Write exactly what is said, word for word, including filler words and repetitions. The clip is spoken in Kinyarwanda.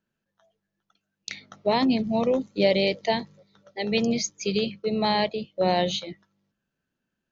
banki nkuru ya leta na minisitiri w imari baje